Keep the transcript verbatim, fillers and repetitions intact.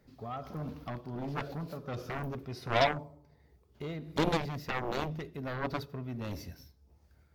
quatro. Autoriza a contratação de pessoal emergencialmente e das outras providências.